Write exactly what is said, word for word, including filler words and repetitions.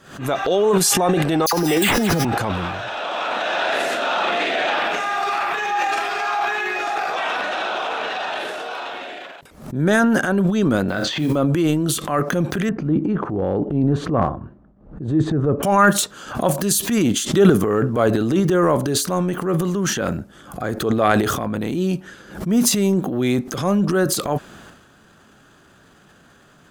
Ve all of Islamic denomination can come in. Men and women as human beings are completely equal in Islam. This is a part of the speech delivered by the leader of the Islamic Revolution, Ayatollah Ali Khamenei, meeting with hundreds of